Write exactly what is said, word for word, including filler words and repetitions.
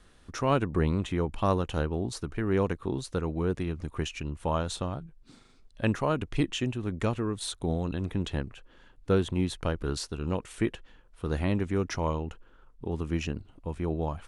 Try to bring to your parlour tables the periodicals that are worthy of the Christian fireside, and try to pitch into the gutter of scorn and contempt those newspapers that are not fit for the hand of your child or the vision of your wife.